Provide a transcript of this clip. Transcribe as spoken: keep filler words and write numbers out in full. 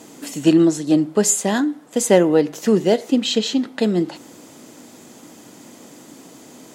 Di ilmeẓyen n wass-a, taserwalt tudert timcacin qqiment.